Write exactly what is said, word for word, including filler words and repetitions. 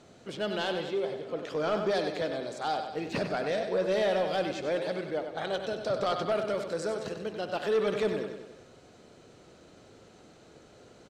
مش نمنع انا نجي واحد يقول لك خويا نبيع لك انا الاسعار اللي تحب عليه وهذا راه غالي شويه نحب نبيع. احنا تعتبر تو في تزاوج خدمتنا تقريبا كملت.